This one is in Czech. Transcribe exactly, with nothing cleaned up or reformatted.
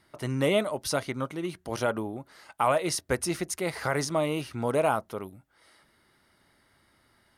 nejen obsah jednotlivých pořadů, ale i specifické charisma jejich moderátorů.